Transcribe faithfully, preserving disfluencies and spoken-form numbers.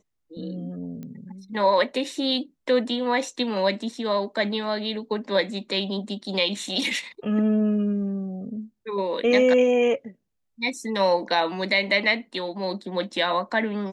うえーん。の、私と電話しても私はお金をあげることは絶対にできないし、うーん。そう、なんか、ええ、出すのが無駄だなって思う気持ちはわかるん